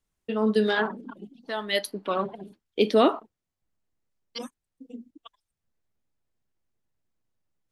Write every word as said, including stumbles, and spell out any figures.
le lendemain, permettre ou pas. Et toi?